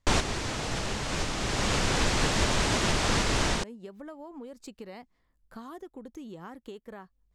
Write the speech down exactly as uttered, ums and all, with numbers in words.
எவ்வளவோ முயற்சிக்கிறேன், காது கொடுத்து யார் கேக்குறா?